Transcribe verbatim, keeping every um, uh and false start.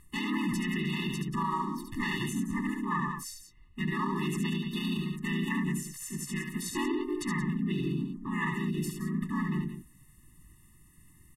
Anyone different evolved, plays, and separate walks, and always made a game of their youngest sister for spending the time reading or other useful employment.